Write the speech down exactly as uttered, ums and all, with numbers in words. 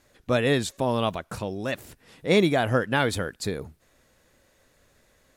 But it is falling off a cliff. And he got hurt. Now he's hurt, too.